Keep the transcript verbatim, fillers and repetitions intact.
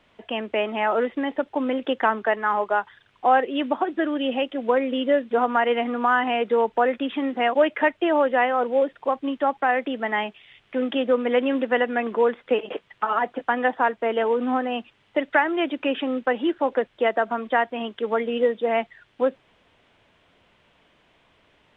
Campaign है और उसमें सबको मिल के काम करना होगा। और ये बहुत ज़रूरी है कि वर्ल्ड लीडर्स जो हमारे रहनुमा है, जो पॉलिटिशियंस है, वो इकट्ठे हो जाए और वो उसको अपनी टॉप प्रायोरिटी बनाए। क्योंकि जो मिलेनियम डेवलपमेंट गोल्स थे आज से पंद्रह साल पहले, उन्होंने सिर्फ प्राइमरी एजुकेशन पर ही फोकस किया था। अब हम चाहते हैं कि वर्ल्ड लीडर्स जो है वो